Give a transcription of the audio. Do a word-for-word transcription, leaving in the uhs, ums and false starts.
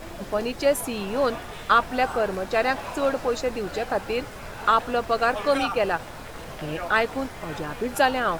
कंपनीचे सी ई ओ न आपल्या कर्मचाऱ्यांक चड पयशे दिवचे खातीर आपलो पगार कमी केला हें आयकून अजापीत जालें हांव.